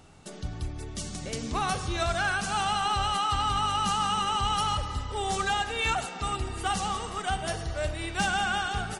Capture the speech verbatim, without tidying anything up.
Hemos llorado un adiós con sabor a despedida.